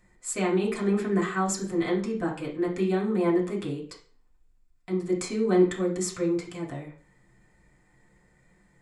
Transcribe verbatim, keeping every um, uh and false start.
Sammy, coming from the house with an empty bucket, met the young man at the gate, and the two went toward the spring together.